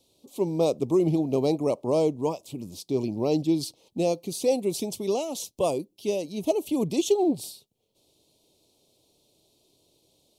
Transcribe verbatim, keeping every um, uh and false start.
from uh, the Broomhill-Noangarup Road right through to the Stirling Ranges. Now, Cassandra, since we last spoke, uh, you've had a few additions.